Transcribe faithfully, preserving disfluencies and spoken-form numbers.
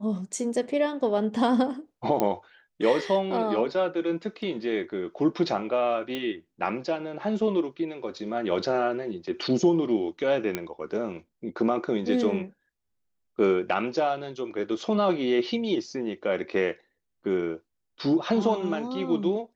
어 진짜 필요한 거 많다. 어 여성 어. 여자들은 특히 인제 그 골프 장갑이 남자는 한 손으로 끼는 거지만 여자는 이제 두 손으로 껴야 되는 거거든. 음 그만큼 인제 좀 음. 그 남자는 좀 그래도 손아귀에 힘이 있으니까 이렇게 그 두 한 손만 아. 끼고도